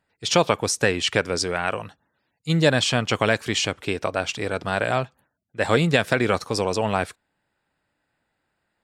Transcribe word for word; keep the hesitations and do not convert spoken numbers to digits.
És csatlakozz te is kedvező áron. Ingyenesen csak a legfrissebb két adást éred már el, de ha ingyen feliratkozol az online